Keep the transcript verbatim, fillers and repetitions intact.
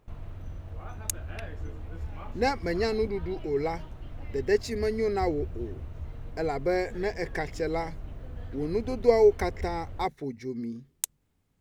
Ne menya nuɖuɖu o la, dedetsi menyo na wò o, elabe ne eka tse la, wò nudodoawo katã aƒo dzo mi.